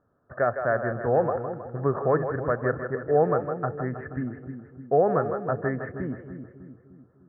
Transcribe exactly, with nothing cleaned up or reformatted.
Сказка «Один дома» выходит при поддержке Omen от эйч пи. Omen от эйч пи.